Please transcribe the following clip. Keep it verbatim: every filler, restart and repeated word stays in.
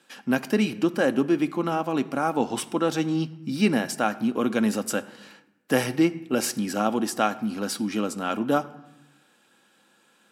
na kterých do té doby vykonávaly právo hospodaření jiné státní organizace, tehdy Lesní závody státních lesů Železná ruda,